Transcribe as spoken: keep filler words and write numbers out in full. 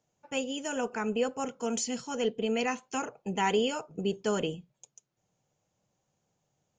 Su apellido lo cambió por consejo del primer actor Darío Vittori.